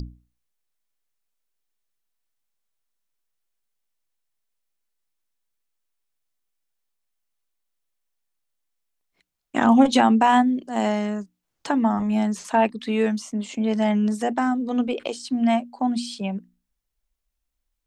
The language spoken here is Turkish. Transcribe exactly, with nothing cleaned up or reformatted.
Ya hocam ben eee, tamam yani saygı duyuyorum sizin düşüncelerinize. Ben bunu bir eşimle konuşayım.